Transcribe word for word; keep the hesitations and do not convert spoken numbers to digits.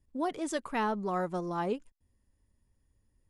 What is a crab larva like?